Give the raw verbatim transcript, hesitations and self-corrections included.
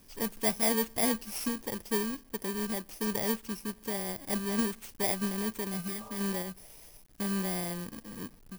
behalve bad shoot at least, because we had two days to shoot uh, at the end of twelve minutes and a half, and uh, and uh,